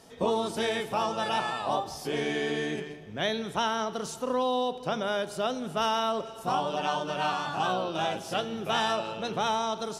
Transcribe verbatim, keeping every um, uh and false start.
Hoe ze vallen op zee. Mijn vader stroopt hem uit zijn vuil. Vallen al uit zijn vuil. Mijn vader